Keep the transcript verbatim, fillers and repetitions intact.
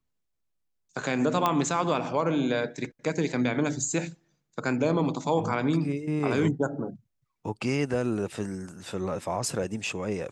فكان ده طبعا مساعده على حوار التريكات اللي كان بيعملها في السحر. فكان دايما متفوق على مين؟ على اوكي. هيو جاكمان. اوكي، ده ال- في ال... في ال... في عصر قديم شوية.